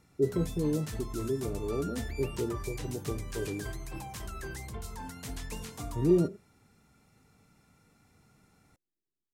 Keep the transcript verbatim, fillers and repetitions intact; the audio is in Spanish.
Estas son las que tienen aroma, estas no son como conformes. Mira.